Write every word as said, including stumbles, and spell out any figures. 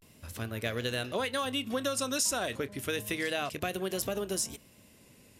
I finally got rid of them. Oh, wait, no, I need windows on this side. Quick, before they figure it out. Okay, by the windows, by the windows.